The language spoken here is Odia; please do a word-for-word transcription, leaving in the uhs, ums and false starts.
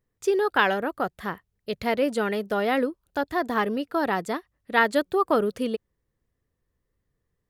ପ୍ରାଚୀନ କାଳର କଥା, ଏଠାରେ ଜଣେ ଦୟାଳୁ ତଥା ଧାର୍ମିକ ରାଜା ରାଜତ୍ଵ କରୁଥିଲେ ।